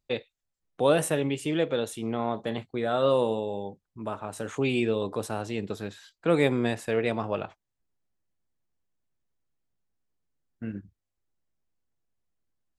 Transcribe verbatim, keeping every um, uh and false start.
Eh, Podés ser invisible, pero si no tenés cuidado, vas a hacer ruido, cosas así. Entonces, creo que me serviría más volar. Mm.